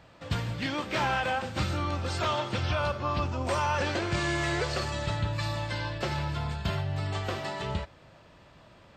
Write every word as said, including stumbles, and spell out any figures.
You gotta through the storm to trouble the waters.